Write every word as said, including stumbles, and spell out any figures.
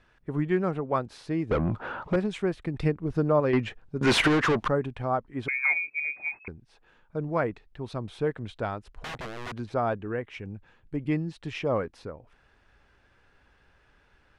If we do not at once see them, let us rest content with the knowledge that the spiritual prototype is and wait till some circumstance pointing in the desired direction begins to show itself.